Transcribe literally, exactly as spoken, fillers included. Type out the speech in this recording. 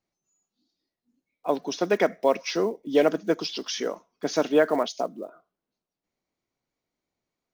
Al costat d'aquest porxo hi ha una petita construcció, que servia com a estable.